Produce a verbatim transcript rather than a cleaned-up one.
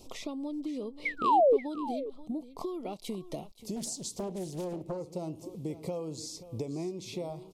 সম্বন্ধীয় এই প্রবন্ধের মুখ্য রচয়িতা। This study is very important because dementia